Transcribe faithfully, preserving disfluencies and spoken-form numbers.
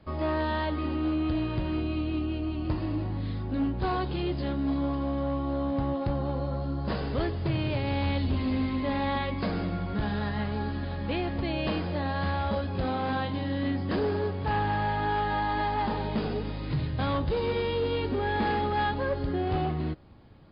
Dali, num toque de amor, você é linda demais, perfeita aos olhos do Pai. Alguém